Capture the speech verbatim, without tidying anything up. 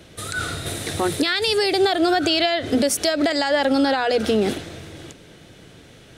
ഞാൻ ഈ വീടിൽ നിന്ന് ഇറങ്ങുമ്പോൾ തീരെ ഡിസ്റ്റർബ്ഡ് അല്ലാതെ ഇറങ്ങുന്ന ഒരാളായിരിക്കും ഞാൻ.